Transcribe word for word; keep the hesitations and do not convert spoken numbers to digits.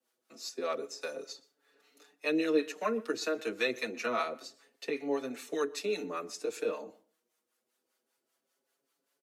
as the audit says. And nearly twenty percent of vacant jobs take more than fourteen months to fill.